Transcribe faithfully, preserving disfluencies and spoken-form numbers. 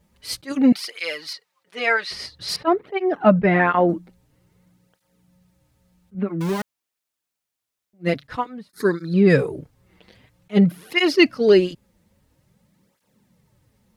students is there's something about the writing that comes from you and physically